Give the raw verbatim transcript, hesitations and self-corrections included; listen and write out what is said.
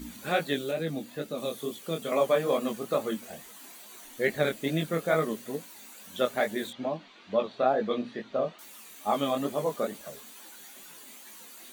ଖୋର୍ଦ୍ଧା ଜିଲ୍ଲାରେ ମୁଖ୍ୟତଃ ଶୁଷ୍କ ଜଳବାୟୁ ଅନୁଭୂତ ହୋଇଥାଏ। ଏଠାରେ ତିନି ପ୍ରକାର ଋତୁ ଯଥା ଗ୍ରୀଷ୍ମ, ବର୍ଷା ଏବଂ ଶୀତ ଆମେ ଅନୁଭବ କରିଥାଉ।